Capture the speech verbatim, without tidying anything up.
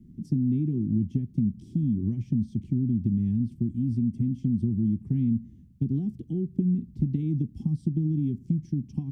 It's in NATO rejecting key Russian security demands for easing tensions over Ukraine, but left open today the possibility of future talks